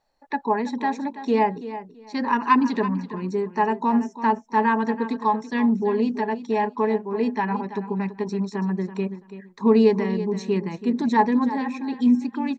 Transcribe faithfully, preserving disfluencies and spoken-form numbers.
করে সেটা আসলে কেয়ার। সে আমি যেটা মনে করি যে তারা কম তারা আমাদের প্রতি কনসার্ন বলেই, তারা কেয়ার করে বলেই তারা হয়তো কোনো একটা জিনিস আমাদেরকে ধরিয়ে দেয়, বুঝিয়ে দেয়। কিন্তু যাদের মধ্যে আসলে ইনসিকিউরিটি